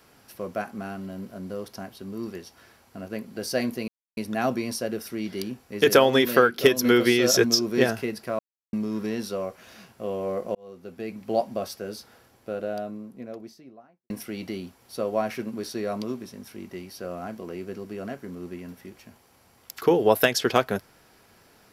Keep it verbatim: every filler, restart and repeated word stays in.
for Batman and, and those types of movies. And I think the same thing is now being said of three D. Is it's it only, only for kids' only movies. For it's movies, yeah. kids' cartoon movies, or, or or the big blockbusters. But um, you know, we see life in three D, so why shouldn't we see our movies in three D? So I believe it'll be on every movie in the future. Cool. Well, thanks for talking.